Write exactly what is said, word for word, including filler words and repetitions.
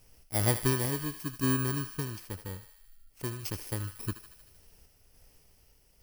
I have been able to do many things for her, things a friend couldn't.